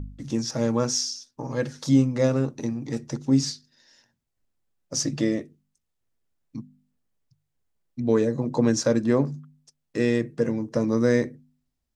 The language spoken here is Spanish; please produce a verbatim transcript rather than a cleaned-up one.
y quién sabe más. Vamos a ver quién gana en este quiz. Así que voy a com- comenzar yo eh, preguntándote.